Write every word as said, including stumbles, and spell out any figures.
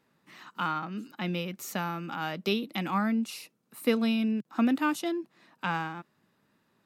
Um, I made some uh, date and orange filling Hamantaschen. Uh,